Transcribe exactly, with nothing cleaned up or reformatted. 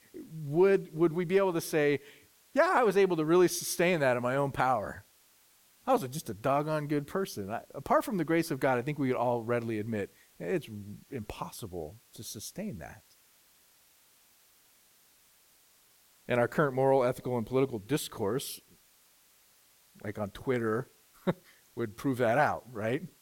would, would we be able to say, yeah, I was able to really sustain that in my own power. I was just a doggone good person. I, apart from the grace of God, I think we would all readily admit it's impossible to sustain that. In our current moral, ethical, and political discourse, like on Twitter, would prove that out, right?